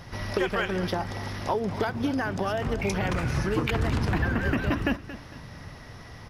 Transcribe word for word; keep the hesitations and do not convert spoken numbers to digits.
Put your paper in the chat. Oh, grab your nan, boy, and you put him and fling the next one.